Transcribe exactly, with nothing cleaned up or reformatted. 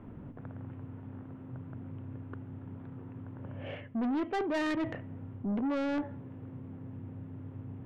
Мне подарок. Дма.